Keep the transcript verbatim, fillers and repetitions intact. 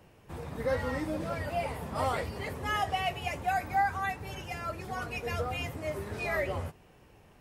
You guys leaving? Yeah. All right. Just know, baby, you're, you're on video. You won't get no business, period.